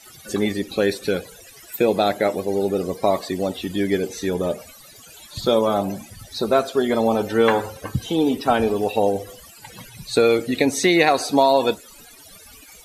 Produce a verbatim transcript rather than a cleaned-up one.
It's an easy place to fill back up with a little bit of epoxy once you do get it sealed up. So, um, so that's where you're going to want to drill a teeny tiny little hole. So you can see how small of a